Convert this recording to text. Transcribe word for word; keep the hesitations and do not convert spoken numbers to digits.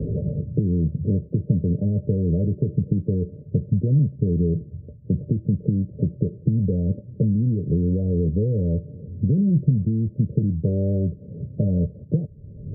is going to put something out there, write a question people, let's demonstrate it, let's do some tweaks, let's get feedback immediately while we're there. Then we can do some pretty bold uh, steps.